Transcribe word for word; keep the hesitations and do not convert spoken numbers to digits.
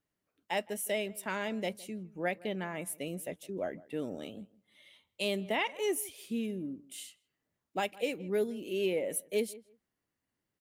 at the same time that you recognize things that you are doing. And that is huge. Like it really is. It's